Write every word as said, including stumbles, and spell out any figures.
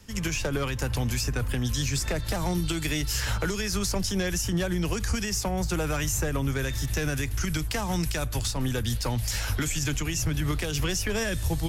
Le pic de chaleur est attendu cet après-midi jusqu'à quarante degrés. Le réseau Sentinelle signale une recrudescence de la varicelle en Nouvelle-Aquitaine avec plus de quarante cas pour cent mille habitants. L'Office de tourisme du Bocage-Bressuiret propose